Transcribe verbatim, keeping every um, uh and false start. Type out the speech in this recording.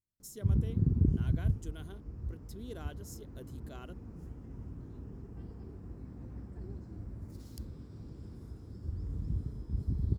तस्य मते नागार्जुनः पृथ्वीराजस्य अधिकार